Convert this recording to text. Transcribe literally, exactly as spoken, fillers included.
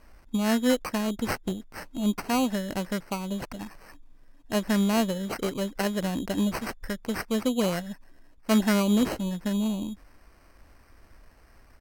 Margaret tried to speak and tell her of her father's death. Of her mother's, it was evident that Missus Purkis was aware, from her omission of her name.